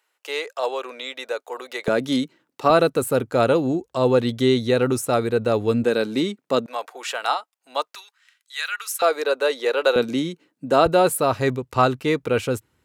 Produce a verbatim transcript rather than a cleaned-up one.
ಕ್ಕೆ ಅವರು ನೀಡಿದ ಕೊಡುಗೆಗಾಗಿ ಭಾರತ ಸರ್ಕಾರವು ಅವರಿಗೆ ಎರಡು ಸಾವಿರದ ಒಂದರಲ್ಲಿ ಪದ್ಮಭೂಷಣ ಮತ್ತು ಎರಡು ಸಾವಿರದ ಎರಡರಲ್ಲಿ ದಾದಾಸಾಹೆಬ್ ಫಾಲ್ಕೆ ಪ್ರಶಸ್ತಿ